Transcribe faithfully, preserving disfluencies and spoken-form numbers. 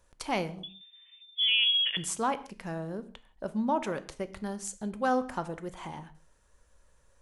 tail, and slightly curved, of moderate thickness and well covered with hair.